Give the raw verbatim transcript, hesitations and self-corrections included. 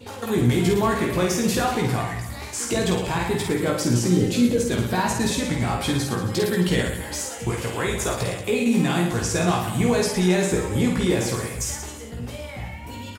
Every major marketplace and shopping cart. Schedule package pickups and see the cheapest and fastest shipping options from different carriers, with the rates up to eighty-nine percent off U S P S and U P S rates.